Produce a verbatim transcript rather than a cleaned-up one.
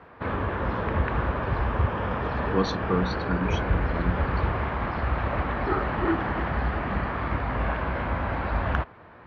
Was the first time she done that.